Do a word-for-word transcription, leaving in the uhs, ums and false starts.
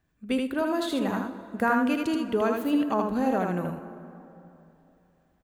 Vikramshila Gangetic dolphin ᱚᱵᱷᱚᱭᱟᱨᱚᱬᱭ